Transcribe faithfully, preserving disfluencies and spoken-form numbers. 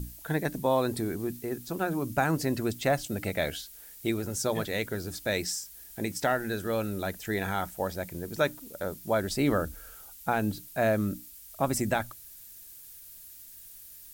kind of get the ball into it. Would, it sometimes it would bounce into his chest from the kick out. He was in so yeah. much acres of space, and he'd started his run like three and a half, four seconds. It was like a wide receiver, and um, obviously that